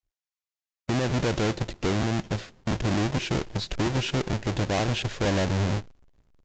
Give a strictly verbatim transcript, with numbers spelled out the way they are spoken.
Immer wieder deutet Gaiman auf mythologische, historische und literarische Vorlagen hin.